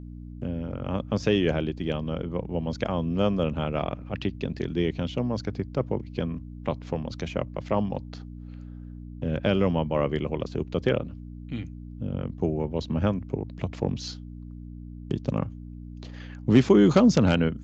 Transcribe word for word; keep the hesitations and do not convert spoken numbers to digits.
Han säger ju här lite grann vad man ska använda den här artikeln till. Det är kanske om man ska titta på vilken plattform man ska köpa framåt. Eller om man bara vill hålla sig uppdaterad mm. på vad som har hänt på plattformsbitarna. Och vi får ju chansen här nu